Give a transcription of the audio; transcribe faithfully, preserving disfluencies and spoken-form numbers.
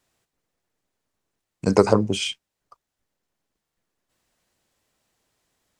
انت تحبش.